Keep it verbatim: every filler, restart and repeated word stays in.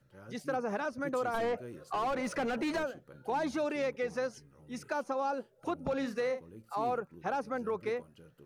जिस तरह से हैरासमेंट हो रहा है और इसका नतीजा ख्वाहिश हो रही है केसेस, इसका सवाल खुद पुलिस दे और हैरासमेंट रोके।